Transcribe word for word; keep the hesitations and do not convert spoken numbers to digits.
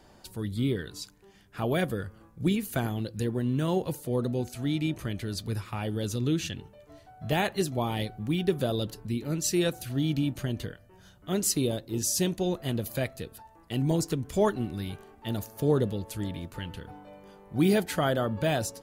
for years. However, we found there were no affordable three D printers with high resolution. That is why we developed the Uncia three D printer. Uncia is simple and effective, and most importantly, an affordable three D printer. We have tried our best